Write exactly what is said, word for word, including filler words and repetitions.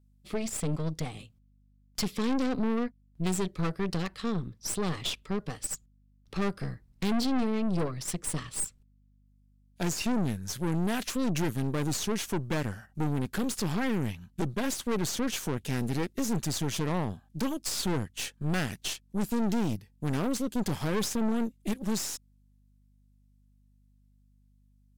every single day. To find out more, visit parker.com slash purpose. Parker, engineering your success. As humans, we're naturally driven by the search for better. But when it comes to hiring, the best way to search for a candidate isn't to search at all. Don't search, match with Indeed. When I was looking to hire someone, it was